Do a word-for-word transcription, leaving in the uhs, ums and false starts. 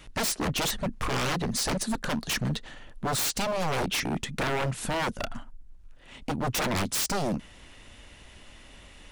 This legitimate pride and sense of accomplishment will stimulate you to go on further. It will generate steam.